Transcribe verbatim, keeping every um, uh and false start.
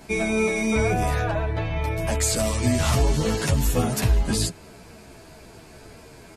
Exhale die houden kan vat.